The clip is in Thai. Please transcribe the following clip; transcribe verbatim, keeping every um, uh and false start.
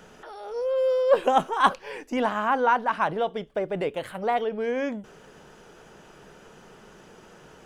ที่ร้านร้านอาหารที่เราไปไปไปเดทกันครั้งแรกเลยมึง